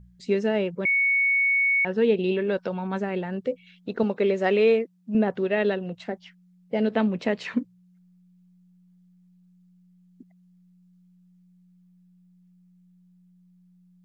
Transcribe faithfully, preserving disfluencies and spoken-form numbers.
minuciosa de, bueno, y el hilo lo toma más adelante y como que le sale natural al muchacho, ya no tan muchacho.